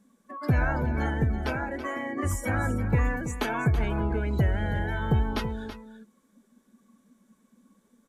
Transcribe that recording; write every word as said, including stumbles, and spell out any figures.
Cloud nine, brighter than the sun, girl, star ain't going down.